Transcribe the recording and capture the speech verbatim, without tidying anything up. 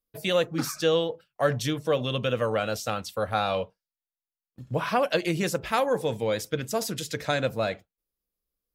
I feel like we still are due for a little bit of a renaissance for how, how he has a powerful voice, but it's also just a kind of like